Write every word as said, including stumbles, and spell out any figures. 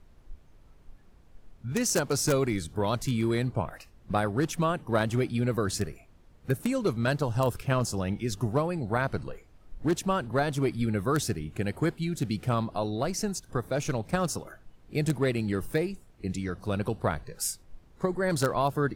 This episode is brought to you in part by Richmont Graduate University. The field of mental health counseling is growing rapidly. Richmont Graduate University can equip you to become a licensed professional counselor, integrating your faith into your clinical practice. Programs are offered